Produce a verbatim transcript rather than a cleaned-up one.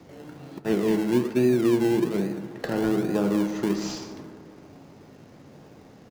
I am meeting you at Kallang Yaro first.